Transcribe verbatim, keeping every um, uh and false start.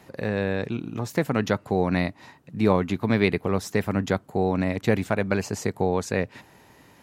Eh, lo Stefano Giaccone di oggi, come vede quello Stefano Giaccone? Cioè rifarebbe le stesse cose?